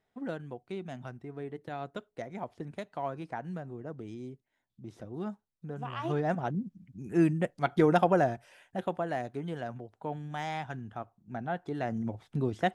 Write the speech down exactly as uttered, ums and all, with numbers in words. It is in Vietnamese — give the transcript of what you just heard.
lên một cái màn hình tivi để cho tất cả các học sinh khác coi cái cảnh mà người đó bị bị xử á. Nên là Vãi. hơi ám ảnh. Ừ, mặc dù nó không phải là nó không phải là kiểu như là một con ma hình thật, mà nó chỉ là một người sát